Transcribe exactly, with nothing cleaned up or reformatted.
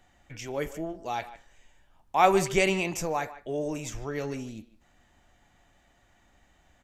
joyful. Like, I was getting into like all these really